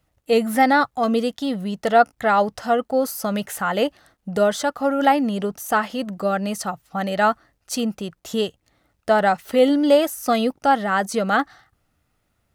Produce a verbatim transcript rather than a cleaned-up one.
एकजना अमेरिकी वितरक क्राउथरको समीक्षाले दर्शकहरूलाई निरुत्साहित गर्नेछ भनेर चिन्तित थिए, तर फिल्मले संयुक्त राज्यमा